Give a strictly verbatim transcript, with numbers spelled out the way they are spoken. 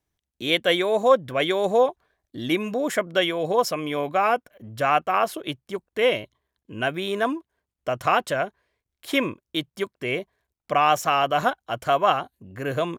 एतयोः द्वयोः लिम्बूशब्दयोः संयोगात् जातासु इत्युक्ते नवीनं तथा च खिम् इत्युक्ते प्रासादः अथवा गृहम्।